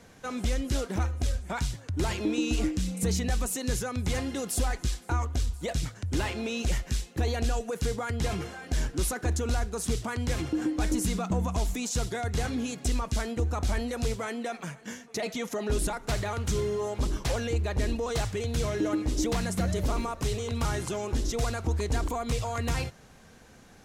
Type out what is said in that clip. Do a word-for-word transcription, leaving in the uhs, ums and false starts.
Bien dude, hot, hot, like me. Say she never seen a Zambian dude swag out, yep, like me. Cause you know if we random, no saka to Lagos we pan them. But it's even over official girl, them hit him up and look up and them we random. Take you from Lusaka down to Rome. Only garden boy up in your lawn. She wanna start if I'm up in, in my zone. She wanna cook it up for me all night.